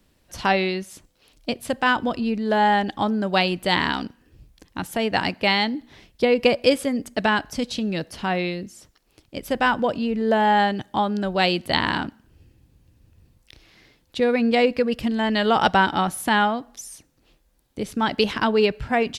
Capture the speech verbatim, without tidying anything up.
toes. It's about what you learn on the way down. I'll say that again. Yoga isn't about touching your toes. It's about what you learn on the way down. During yoga, we can learn a lot about ourselves. This might be how we approach